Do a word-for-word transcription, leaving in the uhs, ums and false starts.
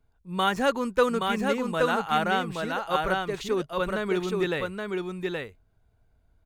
माझ्या गुंतवणुकींनी मला आरामशीर अप्रत्यक्ष उत्पन्न मिळवून दिलंय.